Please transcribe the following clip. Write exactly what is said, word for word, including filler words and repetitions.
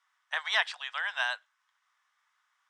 And we actually learned that